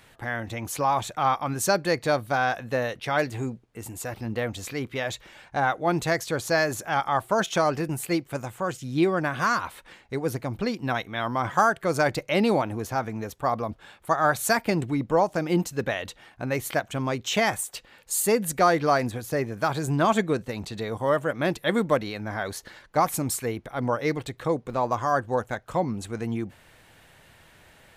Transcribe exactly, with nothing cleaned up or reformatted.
parenting slot. Uh, on the subject of uh, the child who isn't settling down to sleep yet, uh, one texter says, uh, our first child didn't sleep for the first year and a half. It was a complete nightmare. My heart goes out to anyone who is having this problem. For our second, we brought them into the bed and they slept on my chest. S I D S guidelines would say that that is not a good thing to do. However, it meant everybody in the house got some sleep and were able to cope with all the hard work that comes with a new